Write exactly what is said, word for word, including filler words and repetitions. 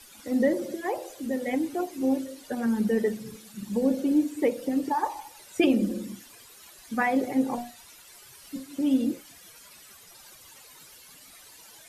In this slide, the length of both uh, the both these sections are same, while an three